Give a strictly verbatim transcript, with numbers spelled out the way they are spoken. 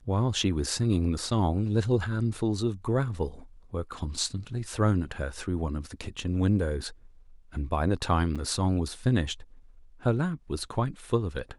While she was singing the song, little handfuls of gravel were constantly thrown at her through one of the kitchen windows, and by the time the song was finished, her lap was quite full of it.